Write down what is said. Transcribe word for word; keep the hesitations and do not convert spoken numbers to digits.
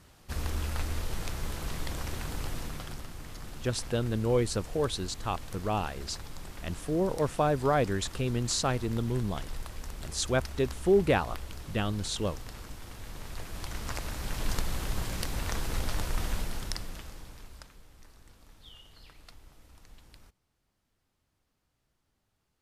Just then the noise of horses topped the rise, and four or five riders came in sight in the moonlight and swept at full gallop down the slope.